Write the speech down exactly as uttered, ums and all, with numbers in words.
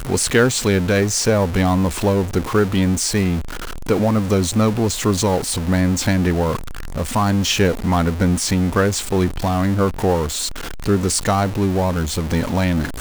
was scarcely a day's sail beyond the flow of the Caribbean Sea, that one of those noblest results of man's handiwork, a fine ship, might have been seen gracefully plowing her course through the sky-blue waters of the Atlantic.